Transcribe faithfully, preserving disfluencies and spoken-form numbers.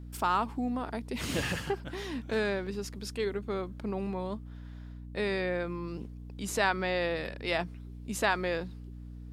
far-humor-agtigt, øh, hvis jeg skal beskrive det på, på nogen måde. Øh, især med, ja, især med